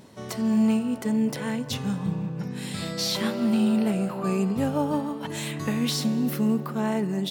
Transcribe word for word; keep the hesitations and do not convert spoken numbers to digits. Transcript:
等你等太久，想你泪会流，而幸福快乐